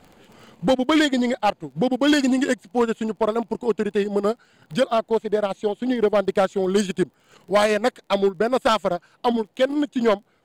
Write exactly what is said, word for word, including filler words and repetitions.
boobu ba léegi ñu ngi artu boobu ba léegi ñu ngi exposer suñu problème pour que autorités yi mën a jël en considération suñuy revendication légitime waaye nag amul benn saafara amul kenn ci ñoom